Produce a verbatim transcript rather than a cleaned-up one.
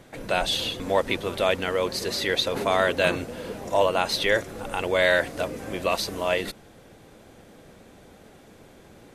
That more people have died in our roads this year so far than all of last year, and aware that we've lost some lives.